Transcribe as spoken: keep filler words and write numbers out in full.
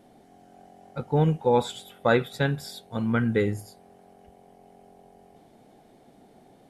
A cone costs five cents on Mondays.